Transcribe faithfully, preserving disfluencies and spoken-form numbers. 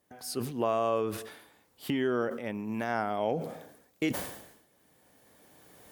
acts of love here and now. It